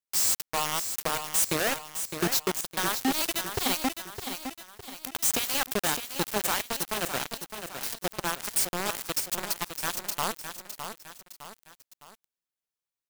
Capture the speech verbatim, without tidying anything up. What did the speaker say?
spirit, which is not a negative thing. Standing up for that, because I was one of them. But not so, it's